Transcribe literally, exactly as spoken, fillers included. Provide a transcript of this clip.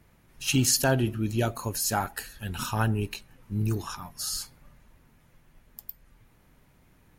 She studied with Yakov Zak and Heinrich Neuhaus.